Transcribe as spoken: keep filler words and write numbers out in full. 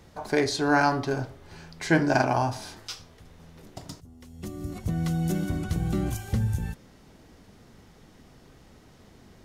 face around to trim that off.